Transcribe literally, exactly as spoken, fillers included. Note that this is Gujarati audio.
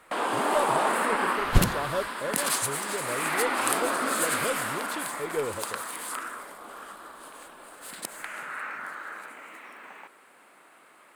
થઈ ગયો હતો.